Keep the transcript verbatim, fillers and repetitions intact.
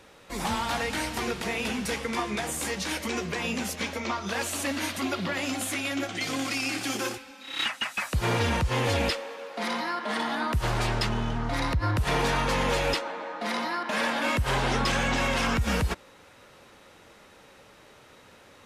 Heartache from the pain, taking my message from the veins, speaking my lesson from the brain, seeing the beauty through the